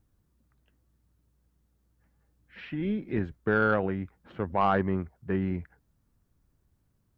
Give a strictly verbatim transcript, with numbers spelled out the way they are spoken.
She is barely surviving the